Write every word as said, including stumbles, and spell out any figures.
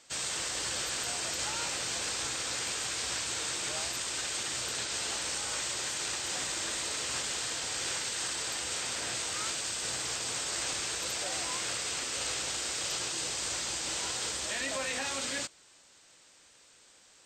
Anybody having a good